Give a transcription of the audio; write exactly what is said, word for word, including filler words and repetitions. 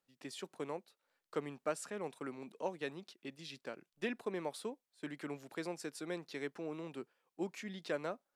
surprenante, comme une passerelle entre le monde organique et digital. Dès le premier morceau, celui que l'on vous présente cette semaine qui répond au nom de Oculicana,